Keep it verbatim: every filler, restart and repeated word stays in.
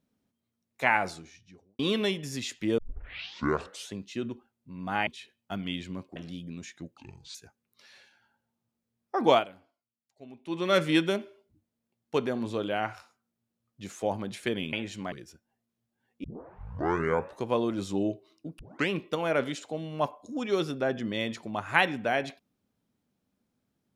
casos de ruína e desespero, em certo sentido, mais a mesma coisa malignos que o câncer. Agora, como tudo na vida, podemos olhar de forma diferente. Mais e na época valorizou o que então era visto como uma curiosidade médica, uma raridade